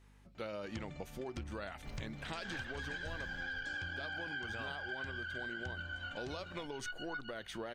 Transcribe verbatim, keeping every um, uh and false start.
uh, you know, before the draft, and Hodges wasn't one of them. That one was no. not one of the twenty-one. eleven of those quarterbacks were